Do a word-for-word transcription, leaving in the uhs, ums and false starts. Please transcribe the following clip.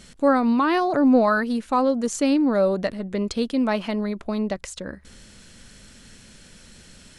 For a mile or more, he followed the same road that had been taken by Henry Poindexter.